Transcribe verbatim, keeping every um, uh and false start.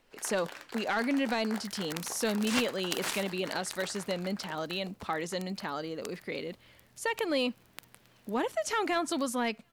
So we are going to divide into teams. So immediately it's going to be an us versus them mentality and partisan mentality that we've created. Secondly, what if the town council was like,